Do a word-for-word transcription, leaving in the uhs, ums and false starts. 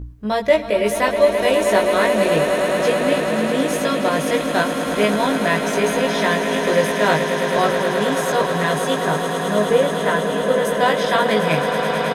Mother Teresa को कई सम्मान मिले, जिनमें उन्नीस सौ बासठ का रेमॉन मैग्सेसे शांति पुरस्कार और उन्नीस सौ उनासी का नोबेल शांति पुरस्कार शामिल हैं।